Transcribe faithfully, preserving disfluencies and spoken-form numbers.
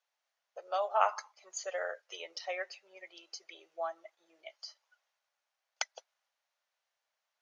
The Mohawk consider the entire community to be one unit.